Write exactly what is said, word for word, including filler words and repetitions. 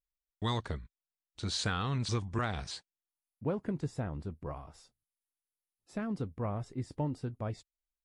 Welcome to Sounds of Brass. Welcome to Sounds of Brass. Sounds of Brass is sponsored by